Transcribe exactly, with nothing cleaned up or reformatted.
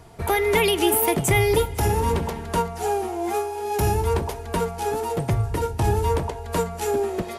பொன்னொளி வீச சொல்லி